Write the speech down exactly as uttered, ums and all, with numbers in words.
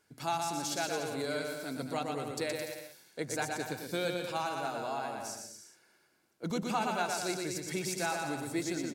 who passed in the shadow of the earth and the brother of death, exacted the third part of our lives. A good part of our sleep is pieced out with visions